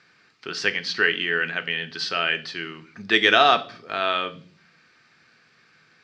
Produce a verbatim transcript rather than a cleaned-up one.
for the second straight year and having to decide to dig it up, uh,